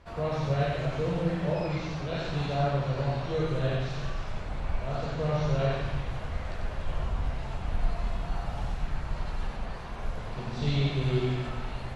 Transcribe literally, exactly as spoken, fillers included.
Crosstrack, that's only always less desirable along pure tracks. That's a crosstrack. You can see the